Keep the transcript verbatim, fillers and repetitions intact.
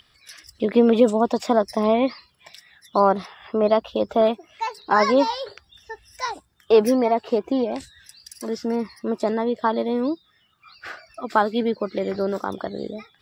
क्योंकि मुझे बहुत अच्छा लगता है। और मेरा खेत है आगे, ये भी मेरा खेत ही है और इसमें मैं चना भी खा ले रही हूँ और पालकी भी खोट ले रही हूँ, दोनों काम कर रही है।